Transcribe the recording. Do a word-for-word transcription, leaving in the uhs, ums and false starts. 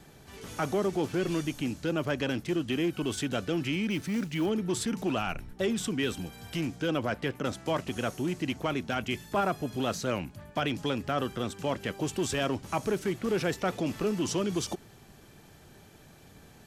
Agora o governo de Quintana vai garantir o direito do cidadão de ir e vir de ônibus circular. É isso mesmo, Quintana vai ter transporte gratuito e de qualidade para a população. Para implantar o transporte a custo zero, a prefeitura já está comprando os ônibus